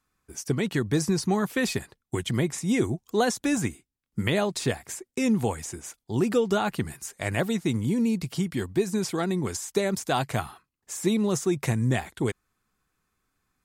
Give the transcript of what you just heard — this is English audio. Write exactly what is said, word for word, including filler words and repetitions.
to make your business more efficient, which makes you less busy. Mail checks, invoices, legal documents, and everything you need to keep your business running with Stamps dot com. Seamlessly connect with